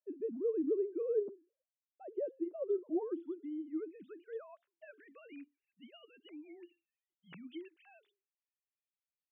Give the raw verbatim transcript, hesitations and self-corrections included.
has been really, really good. I guess the other course would be you essentially trade off everybody. The other thing is, you get